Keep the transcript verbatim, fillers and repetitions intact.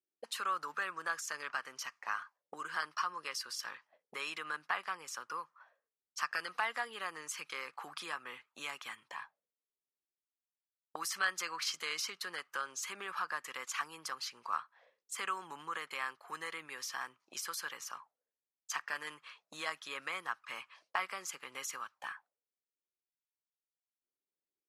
최초로 노벨 문학상을 받은 작가 오르한 파묵의 소설 내 이름은 빨강에서도 작가는 빨강이라는 색의 고귀함을 이야기한다. 오스만 제국 시대에 실존했던 세밀 화가들의 장인 정신과 새로운 문물에 대한 고뇌를 묘사한 이 소설에서 작가는 이야기의 맨 앞에 빨간색을 내세웠다.